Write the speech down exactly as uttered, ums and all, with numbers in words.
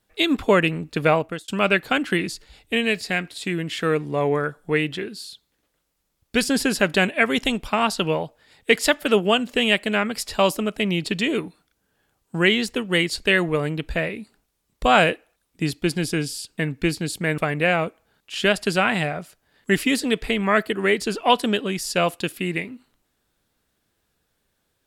importing developers from other countries in an attempt to ensure lower wages. Businesses have done everything possible except for the one thing economics tells them that they need to do: raise the rates they are willing to pay. But these businesses and businessmen find out, just as I have, refusing to pay market rates is ultimately self-defeating.